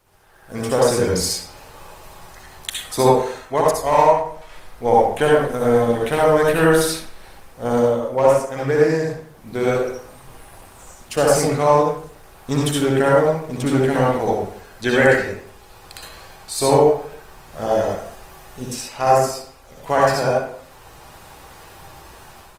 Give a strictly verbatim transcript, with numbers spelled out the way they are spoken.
and trusted us. So what are, well, uh, kernel makers uh, was embedding the tracing code into the kernel, into the kernel code directly. So uh, it has quite a